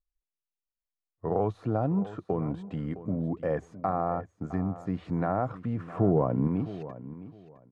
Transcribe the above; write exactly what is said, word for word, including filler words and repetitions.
Russland und die U S A sind sich nach wie vor nicht